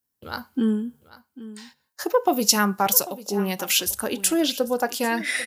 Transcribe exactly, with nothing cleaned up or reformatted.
Mm. Chyba powiedziałam bardzo ogólnie to wszystko i czuję, że to było takie